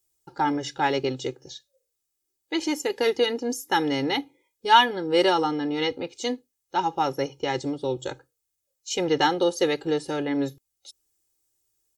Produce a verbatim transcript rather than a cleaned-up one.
karmaşık hale gelecektir. beş S ve kalite yönetim sistemlerine yarının veri alanlarını yönetmek için daha fazla ihtiyacımız olacak. Şimdiden dosya ve klasörlerimizi